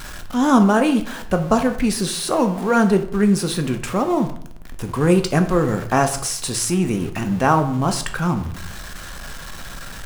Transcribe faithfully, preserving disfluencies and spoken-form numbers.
Ah, Marie, the butter piece is so grand it brings us into trouble. The great emperor asks to see thee, and thou must come.